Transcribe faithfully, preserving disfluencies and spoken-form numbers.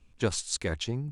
Just sketching?